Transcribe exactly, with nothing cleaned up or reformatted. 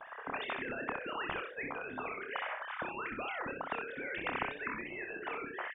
you can definitely just think that sort of school environment, so it's very interesting to hear that sort of